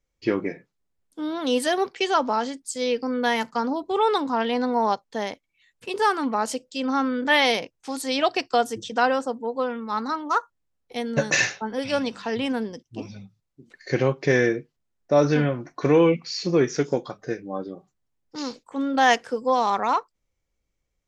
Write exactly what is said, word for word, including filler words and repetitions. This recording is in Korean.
기억에. 음, 이재모 피자 맛있지. 근데 약간 호불호는 갈리는 것 같아. 피자는 맛있긴 한데, 굳이 이렇게까지 기다려서 먹을 만한가? 에는 약간 의견이 갈리는 느낌? 맞아. 그렇게 응, 따지면 그럴 수도 있을 것 같아. 맞아. 응. 근데 그거 알아?